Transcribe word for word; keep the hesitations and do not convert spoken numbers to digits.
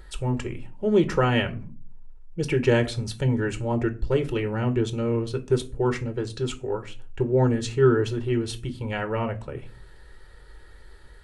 twenty. Only try him. Mister Jackson's fingers wandered playfully around his nose at this portion of his discourse, to warn his hearers that he was speaking ironically.